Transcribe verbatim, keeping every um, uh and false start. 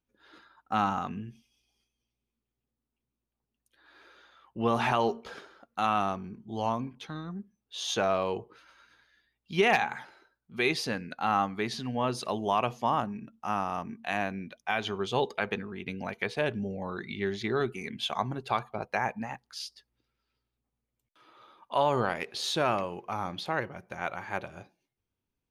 um, will help um, long term. So, yeah, Vaesen. Um, Vaesen was a lot of fun. Um, and as a result, I've been reading, like I said, more Year Zero games. So I'm going to talk about that next. All right. So, um, sorry about that. I had a